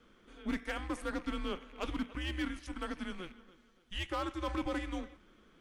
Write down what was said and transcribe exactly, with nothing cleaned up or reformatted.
ഒരു ക്യാമ്പസിനകത്തിരുന്ന്, അതും ഒരു പ്രീമിയർ ഇൻസ്റ്റിറ്റ്യൂട്ടിനകത്തിരുന്ന്. ഈ കാലത്ത് നമ്മൾ പറയുന്നു